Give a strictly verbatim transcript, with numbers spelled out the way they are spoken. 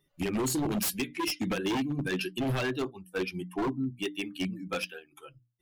Wir müssen uns wirklich überlegen, welche Inhalte und welche Methoden wir dem gegenüberstellen können.